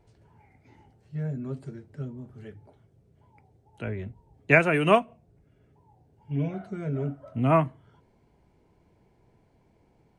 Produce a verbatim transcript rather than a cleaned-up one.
Ya noto que está más fresco. Está bien. ¿Ya desayunó? No, todavía no. No.